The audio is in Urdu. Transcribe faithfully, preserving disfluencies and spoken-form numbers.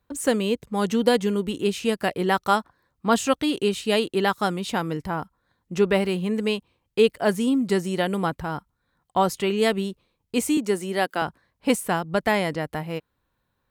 سمیت موجودہ جنوبی ایشیا کا علاقہ مشرقی ایشیائی علاقہ میں شامل تھا جو بحر ہند میں ایک عظیم جزیرہ نما تھا آسٹریلیا بھی اسی جزیرہ کا حصہ بتایا جاتا ہے ۔